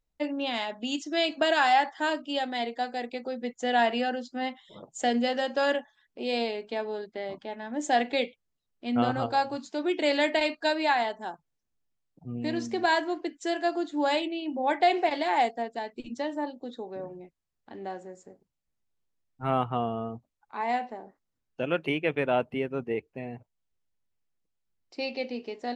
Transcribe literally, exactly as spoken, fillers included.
नहीं आया। बीच में एक बार आया था कि अमेरिका करके कोई पिक्चर आ रही है और उसमें संजय दत्त और ये क्या बोलते हैं, क्या नाम है, सर्किट, इन हाँ दोनों हाँ। का कुछ तो भी ट्रेलर टाइप का भी आया था। फिर उसके हम्म। बाद वो पिक्चर का कुछ हुआ ही नहीं, बहुत टाइम पहले आया था, चार तीन चार साल कुछ हो गए होंगे अंदाजे से। हाँ हाँ। आया था। चलो ठीक है, फिर आती है तो देखते हैं। ठीक है ठीक है, चल।